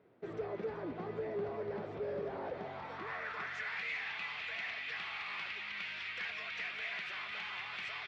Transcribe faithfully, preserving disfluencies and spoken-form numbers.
Skuggan av villornas murar.